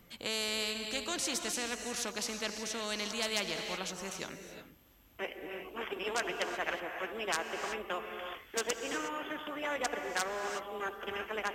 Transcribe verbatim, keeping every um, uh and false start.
¿En qué consiste ese recurso que se interpuso en el día de ayer por la asociación? Eh, igualmente, muchas gracias. Pues mira, te comento, los vecinos estudiados ya presentaron unas primeras alegaciones